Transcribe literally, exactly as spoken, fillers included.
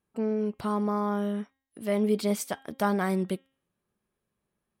ein paar Mal, wenn wir das dann einen Be-